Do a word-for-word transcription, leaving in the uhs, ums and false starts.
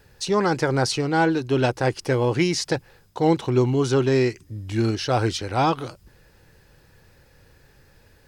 L'action internationale de l'attaque terroriste contre le mausolée de Shah Gérard